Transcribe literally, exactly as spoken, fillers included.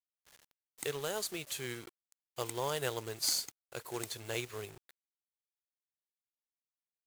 it allows me to align elements according to neighboring